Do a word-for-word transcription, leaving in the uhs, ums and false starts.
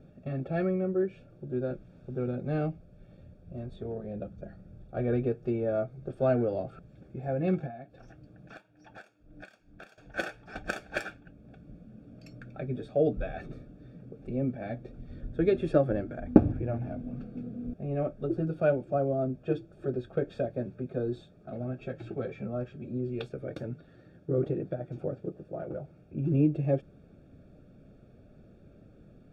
and timing numbers. We'll do that. We'll do that now and see where we end up there. I got to get the uh, the flywheel off. If you have an impact, I can just hold that with the impact. So get yourself an impact if you don't have one. And you know what? Let's leave the flywheel on just for this quick second because I want to check squish, and it'll actually be easiest if I can rotate it back and forth with the flywheel. You need to have